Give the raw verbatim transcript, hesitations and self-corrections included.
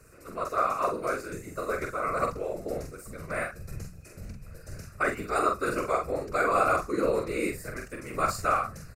またアドバイスいただけたらなとは思うんですけどね。はい、いかがだったでしょうか。今回はラフ用に攻めてみました。